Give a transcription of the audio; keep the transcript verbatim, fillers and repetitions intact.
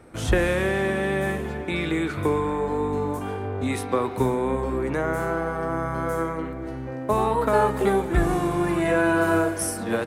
И легко, и спокойно. О, как люблю я свят.